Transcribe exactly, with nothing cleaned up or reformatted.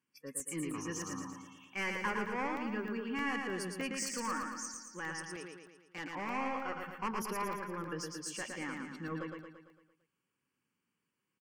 that's in existence. And out of all, you know, we had those big storms last week, and all of, almost all of Columbus was shut down. No, like,